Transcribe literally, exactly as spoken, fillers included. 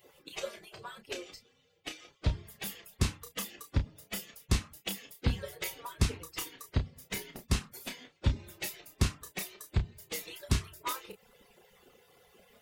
e-learning market. E-learning market. E-learning market.